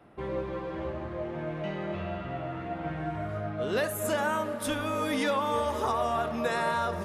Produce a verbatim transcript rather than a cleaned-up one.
Listen to your heart now.